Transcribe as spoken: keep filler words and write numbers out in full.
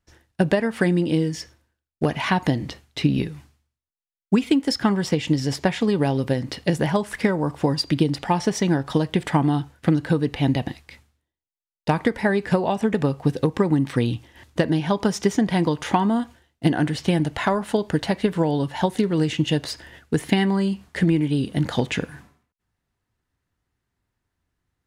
A better framing is, what happened to you? We think this conversation is especially relevant as the healthcare workforce begins processing our collective trauma from the COVID pandemic. Doctor Perry co-authored a book with Oprah Winfrey that may help us disentangle trauma and understand the powerful protective role of healthy relationships with family, community, and culture.